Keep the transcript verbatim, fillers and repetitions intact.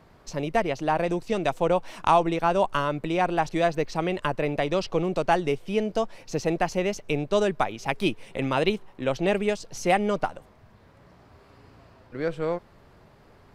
sanitarias. La reducción de aforo ha obligado a ampliar las ciudades de examen a treinta y dos, con un total de ciento sesenta sedes en todo el país. Aquí, en Madrid, los nervios se han notado. Nervioso.